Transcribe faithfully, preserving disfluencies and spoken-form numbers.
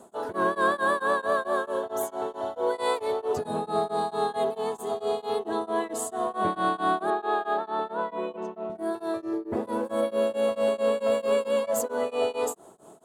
comes when dawn is in our sight. The melodies we